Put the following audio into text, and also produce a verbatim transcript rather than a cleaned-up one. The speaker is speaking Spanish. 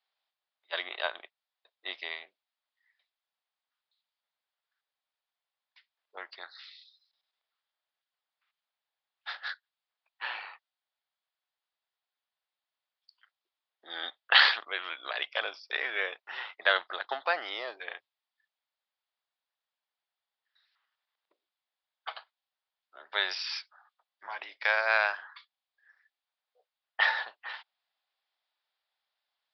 Y alguien, alguien y que ¿por qué? Pues, marica, no sé, güey. Y también por la compañía, güey. Pues, marica,